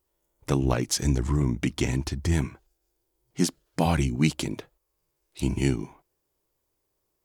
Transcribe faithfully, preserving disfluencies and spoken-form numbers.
The lights in the room began to dim. His body weakened. He knew.